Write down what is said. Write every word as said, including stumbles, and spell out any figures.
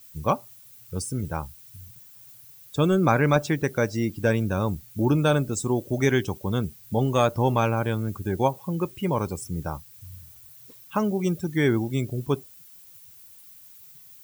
건가? 였습니다. 저는 말을 마칠 때까지 기다린 다음 모른다는 뜻으로 고개를 젓고는 뭔가 더 말하려는 그들과 황급히 멀어졌습니다. 한국인 특유의 외국인 공포,